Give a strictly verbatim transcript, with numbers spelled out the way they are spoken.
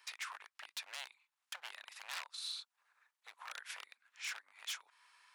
teach would it be to me to be anything else?" inquired Fagin, shrugging his shoulders.